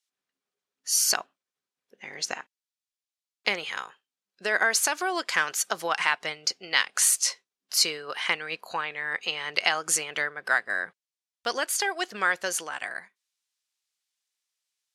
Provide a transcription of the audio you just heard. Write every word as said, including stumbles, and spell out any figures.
So, there's that. Anyhow, there are several accounts of what happened next to Henry Quiner and Alexander McGregor. But let's start with Martha's letter.